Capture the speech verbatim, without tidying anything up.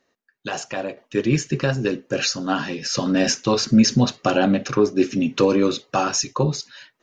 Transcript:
Las características del personaje son estos mismos parámetros definitorios básicos